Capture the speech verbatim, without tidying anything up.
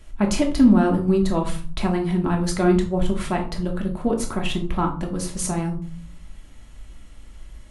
I tipped him well and went off, telling him I was going to Wattle Flat to look at a quartz crushing plant that was for sale.